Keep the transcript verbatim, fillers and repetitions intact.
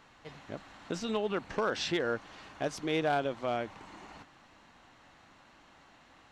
Yep. This is an older Porsche here. That's made out of uh,